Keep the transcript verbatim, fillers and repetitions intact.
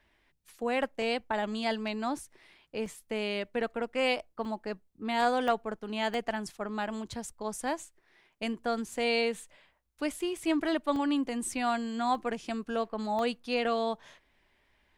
fuerte, para mí al menos, este, pero creo que como que me ha dado la oportunidad de transformar muchas cosas. Entonces, pues sí, siempre le pongo una intención, ¿no? Por ejemplo, como hoy quiero